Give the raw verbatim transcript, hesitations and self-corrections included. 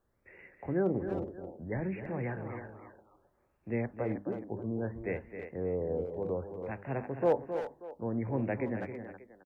このようにこう、やる人はやるな。で、やっぱり一歩踏み出して、えー、行動したからこそ、日本だけじゃなくて、